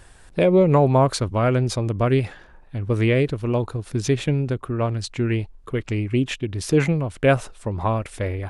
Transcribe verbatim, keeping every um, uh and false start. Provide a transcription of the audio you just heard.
There were no marks of violence on the body, and with the aid of a local physician, the coroner's jury quickly reached a decision of death from heart failure.